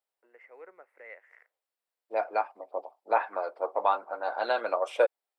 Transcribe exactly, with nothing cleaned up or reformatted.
ولا شاورما فراخ؟ لا، لحمة طبعا، لحمة طبعا. أنا أنا من عشاق